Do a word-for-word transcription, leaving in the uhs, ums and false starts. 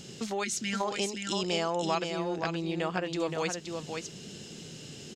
voicemail, voicemail in email. A lot email. of you, I mean, you know how to do a voice.